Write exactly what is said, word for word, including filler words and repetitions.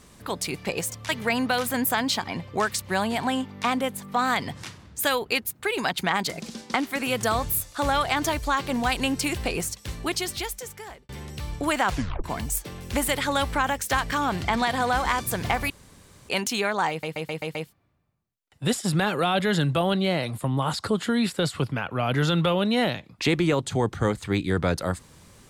toothpaste, like rainbows and sunshine, works brilliantly, and it's fun. So it's pretty much magic. And for the adults, hello Anti-Plaque and Whitening Toothpaste, which is just as good. Without the corns. Visit hello products dot com and let Hello add some every into your life. This is Matt Rogers and Bowen Yang from Las Culturistas with Matt Rogers and Bowen Yang. J B L Tour Pro three earbuds are